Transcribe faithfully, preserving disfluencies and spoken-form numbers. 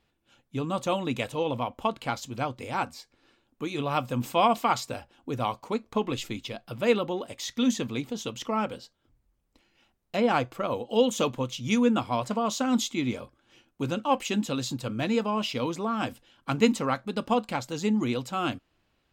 You'll not only get all of our podcasts without the ads, but you'll have them far faster with our Quick Publish feature available exclusively for subscribers. A I Pro also puts you in the heart of our sound studio, with an option to listen to many of our shows live and interact with the podcasters in real time.